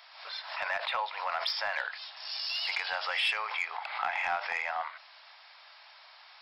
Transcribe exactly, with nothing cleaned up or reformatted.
and that tells me when I'm centered, because as I showed you, I have a um